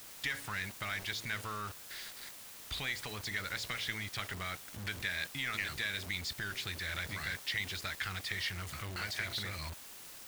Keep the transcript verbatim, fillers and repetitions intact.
different, but I just never placed all it together, especially when you talked about the dead, you know, yeah. the dead as being spiritually dead. I think right. that changes that connotation of, of what's I think happening. So.